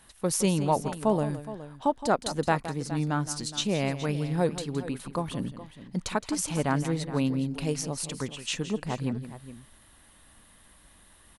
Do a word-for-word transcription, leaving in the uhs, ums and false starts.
foreseeing what would follow, hopped up to the back of his new master's chair where he hoped he would be forgotten, and tucked his head under his wing in case Osterbridge should look at him.